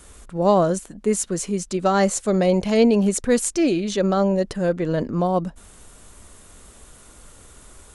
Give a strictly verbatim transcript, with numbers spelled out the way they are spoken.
It was that this was his device for maintaining his prestige among the turbulent mob.